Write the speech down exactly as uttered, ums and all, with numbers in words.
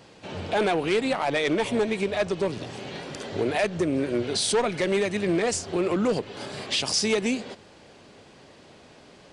انا وغيري على ان احنا نيجي نأدي دورنا ونقدم الصوره الجميله دي للناس ونقول لهم الشخصيه دي